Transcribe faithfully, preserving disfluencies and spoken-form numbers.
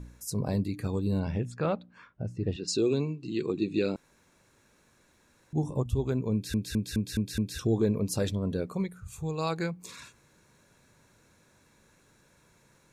Zum einen die Carolina Helsgaard als die Regisseurin, die Olivia Buchautorin und, und, und, und, und, und Autorin und Zeichnerin der Comicvorlage.